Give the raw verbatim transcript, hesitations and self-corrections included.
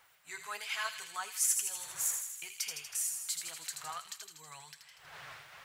You're going to have the life skills it takes to be able to go out into the world